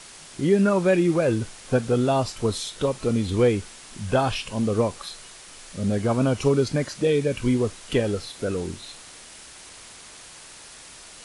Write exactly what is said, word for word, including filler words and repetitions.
You know very well that the last was stopped on his way, dashed on the rocks, and the governor told us next day that we were careless fellows.